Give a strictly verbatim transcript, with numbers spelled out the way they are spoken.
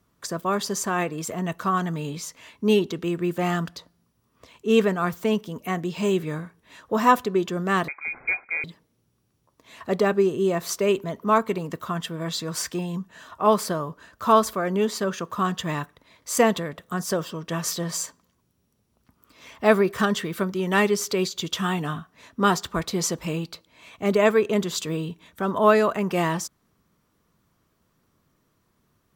of our societies and economies need to be revamped. Even our thinking and behavior will have to be dramatically shifted. A W E F statement marketing the controversial scheme also calls for a new social contract centered on social justice. Every country from the United States to China must participate, and every industry from oil and gas